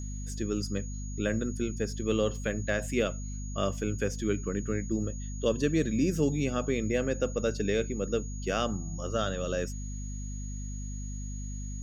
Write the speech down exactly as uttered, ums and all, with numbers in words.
Festivals में, London film festival और फैंटासिया film festival twenty twenty two में। तो अब जब ये रिलीज होगी यहाँ पे इंडिया में तब पता चलेगा कि मतलब क्या मजा आने वाला है।